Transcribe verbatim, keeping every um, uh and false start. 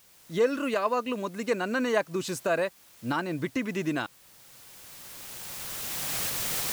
ಎಲ್ರೂ ಯಾವಾಗ್ಲೂ ಮೊದ್ಲಿಗೆ ನನ್ನನ್ನೇ ಯಾಕೆ ದೂಷಿಸ್ತಾರೆ? ನಾನೇನ್ ಬಿಟ್ಟಿ ಬಿದ್ದಿದ್ದೀನಾ?